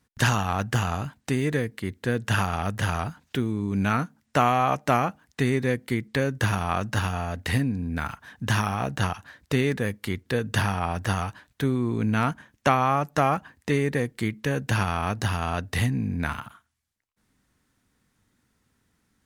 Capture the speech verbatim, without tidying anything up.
धा धा तेरे किट धा धा तूना ता ता तेरे किट धा धा धिन्ना धा धा तेरे किट धा धा तूना ता ता तेरे किट धा धा धिन्ना।